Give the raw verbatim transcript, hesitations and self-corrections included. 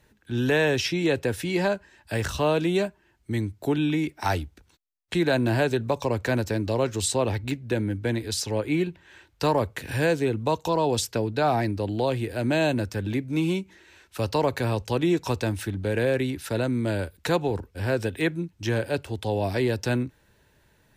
لا شية فيها أي خالية من كل عيب. قيل أن هذه البقرة كانت عند رجل صالح جدا من بني إسرائيل، ترك هذه البقرة واستودعها عند الله أمانة لابنه، فتركها طليقة في البراري، فلما كبر هذا الابن جاءته طواعية